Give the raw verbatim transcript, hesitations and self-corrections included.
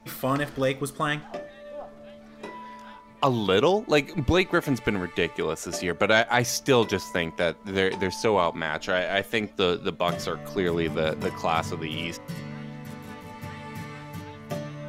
fun if Blake was playing? A little. Like, Blake Griffin's been ridiculous this year, but I, I still just think that they're they're so outmatched. I, I think the, the Bucks are clearly the, the class of the East.